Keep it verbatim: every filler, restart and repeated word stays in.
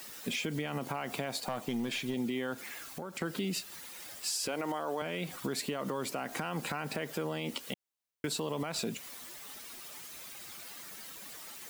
that should be on the podcast talking Michigan deer or turkeys, send them our way, risky outdoors dot com, contact the link, and give us a little message.